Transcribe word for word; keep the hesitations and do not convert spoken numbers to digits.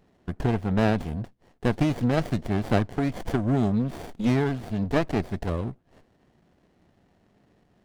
I could have imagined that these messages I preached to rooms years and decades ago